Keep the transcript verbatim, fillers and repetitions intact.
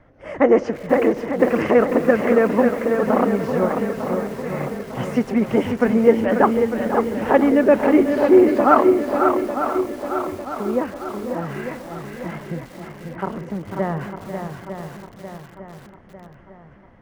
أنا شفت داك داك الخير قدام كلابهم وضرني الجوع. حسيت بيه كيحفر ليا البعدة بحال إلا ما كليتش شي شهر. خويا قربت نتساهل.